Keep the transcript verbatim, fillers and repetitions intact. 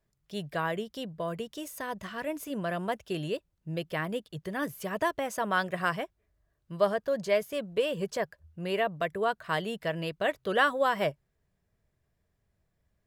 कि गाड़ी की बॉडी की साधारण सी मरम्मत के लिए मैकेनिक इतना ज़्यादा पैसा मांग रहा है। वह तो जैसे बेहिचक मेरा बटुआ खाली करने पर तुला हुआ है।